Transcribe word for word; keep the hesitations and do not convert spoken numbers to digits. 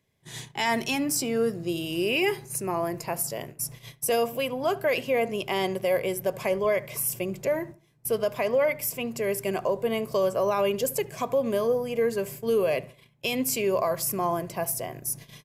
and into the small intestines. So if we look right here at the end, there is the pyloric sphincter. So the pyloric sphincter is going to open and close, allowing just a couple milliliters of fluid into our small intestines.